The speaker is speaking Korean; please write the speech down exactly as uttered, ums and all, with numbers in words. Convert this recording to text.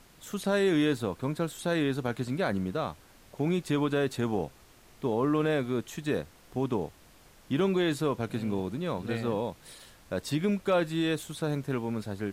수사에 의해서, 경찰 수사에 의해서 밝혀진 게 아닙니다. 공익 제보자의 제보, 또 언론의 그 취재, 보도 이런 거에서 밝혀진 음. 거거든요. 그래서 네. 지금까지의 수사 행태를 보면 사실